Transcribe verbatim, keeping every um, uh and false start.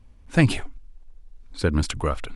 "Thank you," said Mister Grafton.